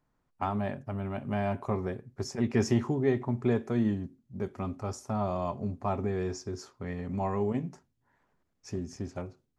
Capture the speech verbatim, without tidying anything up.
Ah, me, también me, me acordé. Pues el que sí jugué completo y de pronto hasta un par de veces fue Morrowind. Sí, sí, ¿sabes?